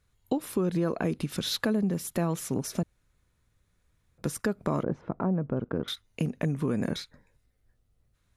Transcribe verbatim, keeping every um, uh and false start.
of voordeel uit die verskillende stelsels wat beskikbaar is vir ander burgers en inwoners.